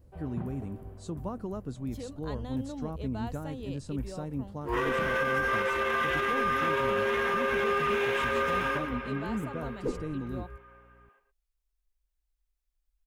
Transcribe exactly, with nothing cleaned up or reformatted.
eagerly waiting, so buckle up as we explore when it's dropping and dive into some exciting plot lines and operations. But before we jump in, don't forget to hit the subscribe button and ring the bell to stay in the loop.